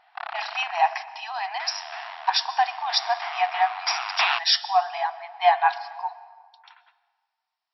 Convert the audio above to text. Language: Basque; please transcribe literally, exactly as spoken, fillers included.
Erdideak dioenez, askotariko estrategiak erabili zituzten eskualdea mendean hartzeko.